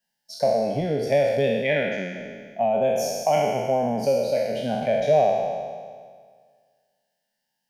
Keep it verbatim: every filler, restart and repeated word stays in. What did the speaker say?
couple of years has been energy. Uh, that's underperforming as other sectors now catch up.